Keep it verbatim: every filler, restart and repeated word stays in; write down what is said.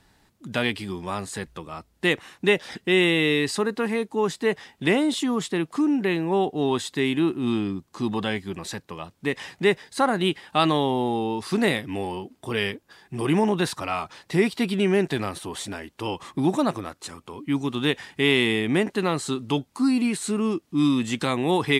打撃群ワンセットがあって、で、えー、それと並行して練習をしている訓練をしている空母打撃群のセットがあって、でさらに、あのー、船もこれ乗り物ですから定期的にメンテナンスをしないと動かなくなっちゃうということで、えー、メンテナンスドック入りする時間を並